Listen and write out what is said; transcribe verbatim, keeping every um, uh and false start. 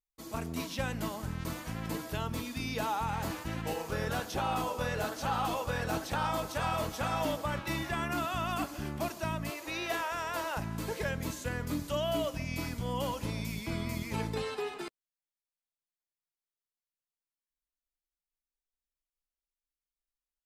Partigiano, portami via. Oh vela ciao, vela ciao, vela ciao, ciao, ciao. Partigiano, portami via, che mi sento di morire.